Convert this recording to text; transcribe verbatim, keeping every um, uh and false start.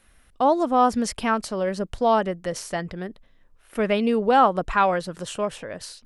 All of Ozma's counselors applauded this sentiment, for they knew well the powers of the sorceress.